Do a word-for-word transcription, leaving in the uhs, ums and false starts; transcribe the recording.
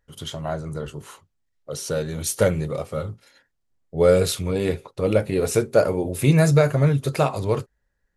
شفتش، انا عايز انزل اشوفه، بس يعني مستني بقى فاهم. واسمه ايه، كنت اقول لك ايه، بس انت وفي ناس بقى كمان اللي بتطلع ادوار